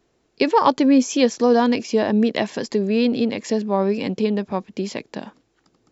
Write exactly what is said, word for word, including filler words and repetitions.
even optimists see a slowdown next year amid efforts to rein in excess borrowing and tame the property sector